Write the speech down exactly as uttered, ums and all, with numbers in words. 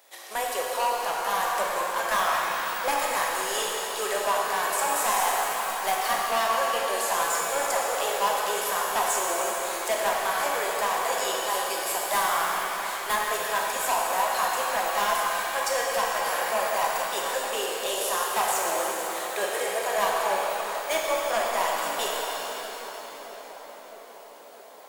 ไม่เกี่ยวข้องกับการตกหลุมอากาศและขณะนี้อยู่ระหว่างการซ่อมแซมและคาดว่าเครื่องบินโดยสารซูเปอร์จัมโบ้ เอ บัส เอ สามแปดศูนย์ จะกลับมาให้บริการได้อีกในหนึ่งสัปดาห์นั่นเป็นครั้งที่สองแล้วค่ะที่ไบรตัสเผชิญกับปัญหารอยแตกที่ปีกเครื่องบิน เอ สามแปดศูนย์ โดยเมื่อเดือนมกราคมได้พบรอยแตกที่ปีก